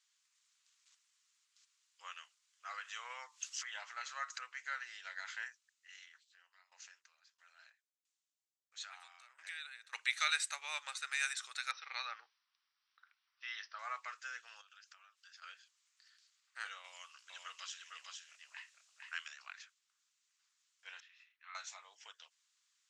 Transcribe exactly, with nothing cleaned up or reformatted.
Bueno, a ver, yo fui a Flashback Tropical y la cajé y yo me la gocé en todas, en verdad, eh. O sea... Me contaron eh, que Tropical estaba más de media discoteca cerrada, ¿no? Sí, estaba la parte de como del restaurante, ¿sabes? Pero no, no, yo me lo paso, yo me lo paso, yo digo, a mí me da igual eso. Pero sí, sí, el salón fue top.